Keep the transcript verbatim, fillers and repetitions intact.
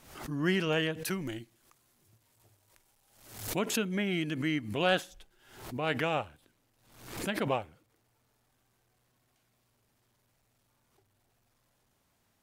relay it to me. What's it mean to be blessed by God? Think about it.